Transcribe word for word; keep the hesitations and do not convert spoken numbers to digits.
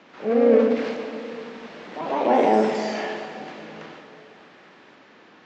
Mm. What else?